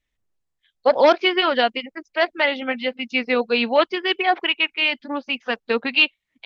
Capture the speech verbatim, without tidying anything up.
और और चीजें हो जाती है, जैसे स्ट्रेस मैनेजमेंट जैसी चीजें हो गई, वो चीजें भी आप क्रिकेट के थ्रू सीख सकते हो, क्योंकि